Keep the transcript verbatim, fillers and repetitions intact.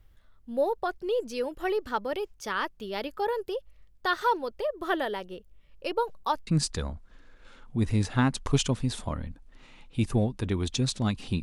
ମୋ ପତ୍ନୀ ଯେଉଁଭଳି ଭାବରେ ଚା' ତିଆରି କରନ୍ତି, ତାହା ମୋତେ ଭଲ ଲାଗେ ଏବଂ still, with his hat pushed off his forehead, he thought that it was just like heat